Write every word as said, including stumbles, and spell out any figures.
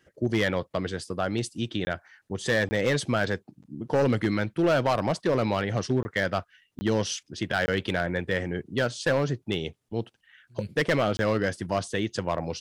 kuvien ottamisesta tai mistä ikinä, mutta se, että ne ensimmäiset kolmekymmentä tulee varmasti olemaan ihan surkeata, jos sitä ei ole ikinä ennen tehnyt, ja se on sitten niin, mutta tekemällä se oikeasti vasta se itsevarmuus